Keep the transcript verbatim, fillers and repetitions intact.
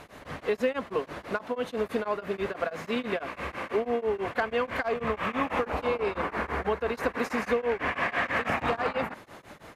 Exemplo, na ponte no final da Avenida Brasília, o caminhão caiu no rio porque o motorista precisou desviar e